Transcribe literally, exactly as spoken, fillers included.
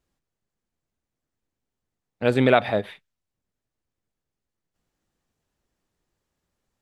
لازم يلعب حافي.